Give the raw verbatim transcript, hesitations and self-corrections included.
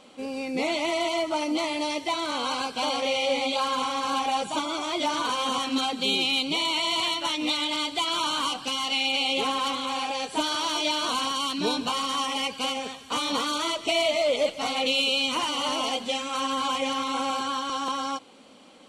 ने वञण जा करे यार साया मदीने वञण जा करे यार साया मुबारक अव्हां खे पढ़ी हज आया।